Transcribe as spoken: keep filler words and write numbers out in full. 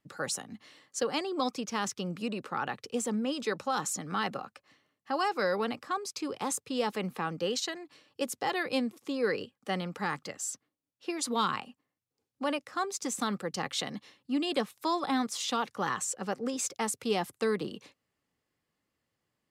person, so any multitasking beauty product is a major plus in my book. However, when it comes to S P F and foundation, it's better in theory than in practice. Here's why. When it comes to sun protection, you need a full-ounce shot glass of at least S P F thirty.